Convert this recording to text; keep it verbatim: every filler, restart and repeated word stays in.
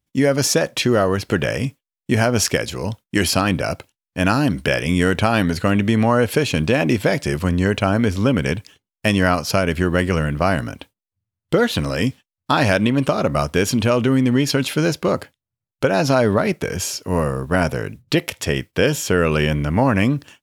You have a set two hours per day, you have a schedule, you're signed up, and I'm betting your time is going to be more efficient and effective when your time is limited and you're outside of your regular environment. Personally, I hadn't even thought about this until doing the research for this book. But as I write this, or rather dictate this early in the morning,